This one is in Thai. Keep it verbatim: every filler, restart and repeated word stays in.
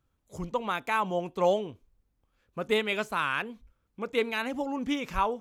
คุณต้องมาเก้าโมงตรงมาเตรียมเอกสารมาเตรียมงานให้พวกรุ่นพี่เขา